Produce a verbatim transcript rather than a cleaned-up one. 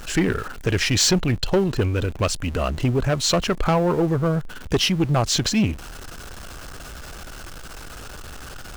fear that if she simply told him that it must be done, he would have such a power over her that she would not succeed.